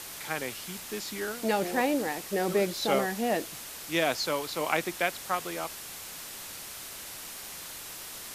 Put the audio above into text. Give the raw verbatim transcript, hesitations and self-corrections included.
kind of heat this year. No train wreck, no big so, summer hit. Yeah, so so I think that's probably up.